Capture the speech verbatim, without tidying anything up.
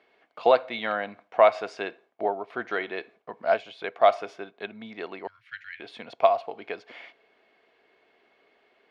collect the urine, process it, or refrigerate it, or I should say process it immediately or refrigerate it as soon as possible, because